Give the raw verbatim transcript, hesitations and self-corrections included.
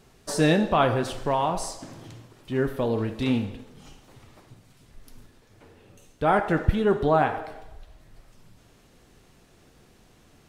Sin by his cross, dear fellow redeemed. Doctor Peter Black,